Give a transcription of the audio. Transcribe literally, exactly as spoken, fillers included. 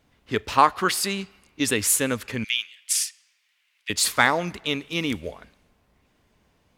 Hypocrisy is a sin of convenience. It's found in anyone.